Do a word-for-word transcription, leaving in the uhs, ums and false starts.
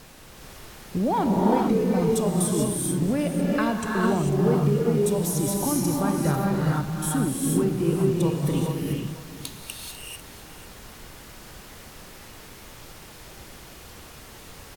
one wey dey on top two wey add one wey dey on top six come divide am na two wey dey on top three.